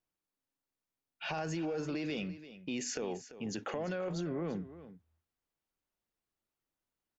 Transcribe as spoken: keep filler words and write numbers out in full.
As he was leaving, he saw, in the corner of the room,